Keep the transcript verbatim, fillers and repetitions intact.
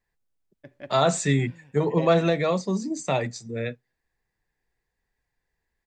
Ah, sim. Eu- o mais legal são os insights, né?